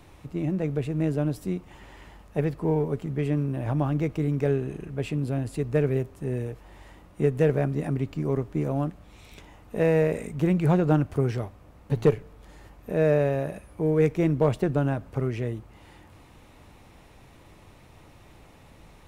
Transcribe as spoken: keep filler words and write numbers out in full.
إتي هندك بشين ما زانستي أبدكو أكيد بيجن هما هنجا كرينجل بشين زانستي الدربة الدربة هم دي أمريكي أوروبي أوان جرينجي هذا دان بروجا بتر ويكين باشتر دان بروجاي